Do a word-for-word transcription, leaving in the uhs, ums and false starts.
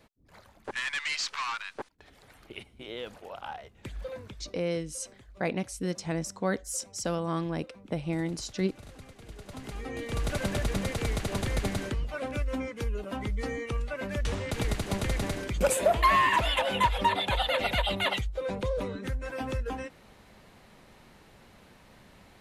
Enemy spotted. Yeah, boy. Which is right next to the tennis courts, so along like the Heron Street.